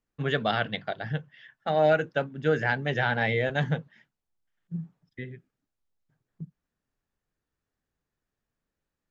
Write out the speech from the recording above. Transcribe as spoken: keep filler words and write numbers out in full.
मुझे बाहर निकाला और तब जो जान में जान आई है ना। जी।